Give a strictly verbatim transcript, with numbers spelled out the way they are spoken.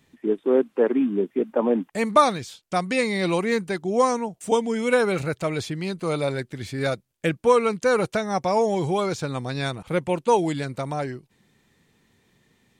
Y eso es terrible, ciertamente. En Banes, también en el oriente cubano, fue muy breve el restablecimiento de la electricidad. El pueblo entero está en apagón hoy jueves en la mañana, reportó William Tamayo.